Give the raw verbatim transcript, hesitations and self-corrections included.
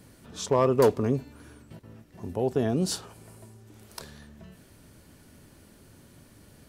slotted opening on both ends.